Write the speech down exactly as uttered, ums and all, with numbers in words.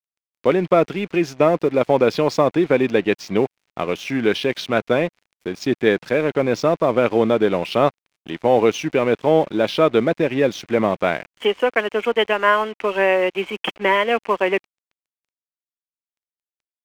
Pauline Patry, présidente de la Fondation Santé Vallée de la Gatineau, a reçu le chèque ce matin. Celle-ci était très reconnaissante envers Rona Deslongchamps. Les fonds reçus permettront l'achat de matériel supplémentaire. C'est sûr qu'on a toujours des demandes pour euh, des équipements, là, pour euh, le